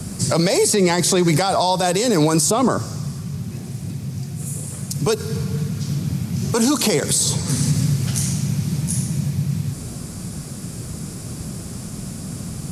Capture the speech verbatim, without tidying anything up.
amazing, actually, we got all that in in one summer. But, but who cares?